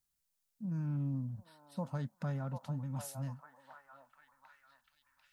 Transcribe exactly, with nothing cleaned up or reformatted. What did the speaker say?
うん、そらいっぱいあると思いますね。